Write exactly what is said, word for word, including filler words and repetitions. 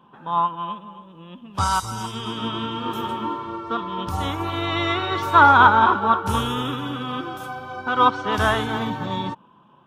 mong bạc xuân xí xa một rốt rây